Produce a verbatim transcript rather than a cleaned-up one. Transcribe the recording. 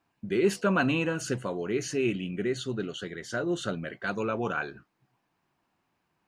De esta manera se favorece el ingreso de los egresados al mercado laboral.